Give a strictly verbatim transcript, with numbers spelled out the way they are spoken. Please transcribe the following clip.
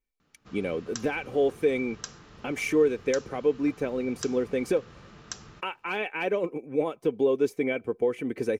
You know, that whole thing, I'm sure that they're probably telling him similar things. So I, I, I don't want to blow this thing out of proportion because I